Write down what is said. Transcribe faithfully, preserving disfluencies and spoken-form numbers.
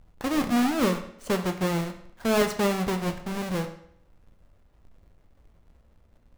I don't know, said the girl, her eyes growing big with wonder.